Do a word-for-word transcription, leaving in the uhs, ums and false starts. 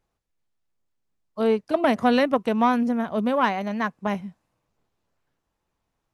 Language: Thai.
โอ้ยก็เหมือนคนเล่นโปเกมอนใช่ไหมโอ้ยไม่ไหวอันนั้นหนักไป